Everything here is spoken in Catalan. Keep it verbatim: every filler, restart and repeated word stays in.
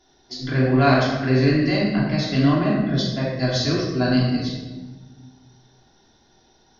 Els planetes regulars presenten aquest fenomen respecte als seus planetes.